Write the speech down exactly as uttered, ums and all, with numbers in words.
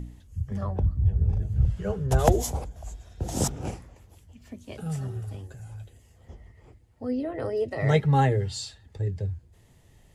No. I really don't know. You don't know? You forget oh, something. God. Well, you don't know either. Mike Myers played the